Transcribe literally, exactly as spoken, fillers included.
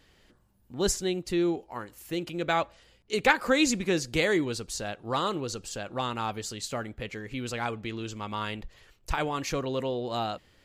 listening to, aren't thinking about. It got crazy because Gary was upset. Ron was upset. Ron, obviously, starting pitcher. He was like, I would be losing my mind. Taijuan showed a little uh,